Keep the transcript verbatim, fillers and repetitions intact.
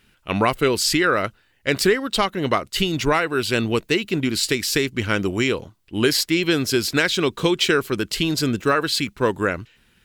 I'm Rafael Sierra, and today we're talking about teen drivers and what they can do to stay safe behind the wheel. Liz Stevens is National Co-Chair for the Teens in the Driver's Seat program.